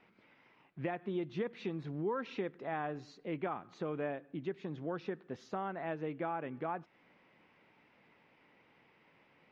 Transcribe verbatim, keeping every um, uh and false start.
that the Egyptians worshipped as a god. So the Egyptians worshipped the sun as a god, and God